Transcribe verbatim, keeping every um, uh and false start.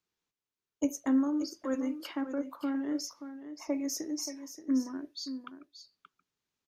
Its emblems were the Capricornus, Pegasus, and Mars.